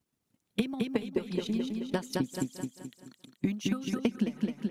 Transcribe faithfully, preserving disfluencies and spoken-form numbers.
Et mon pays d'origine, la Suisse. Une chose est claire,